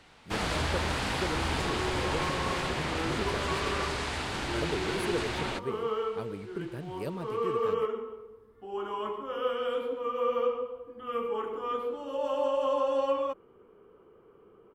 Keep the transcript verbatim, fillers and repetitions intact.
கடந்த ஒரு சில வருஷமாவே அவங்க இப்படித்தான் ஏமாத்திட்டு இருக்காங்க.